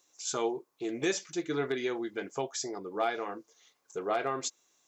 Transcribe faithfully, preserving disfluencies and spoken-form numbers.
So in this particular video, we've been focusing on the right arm. If the right arm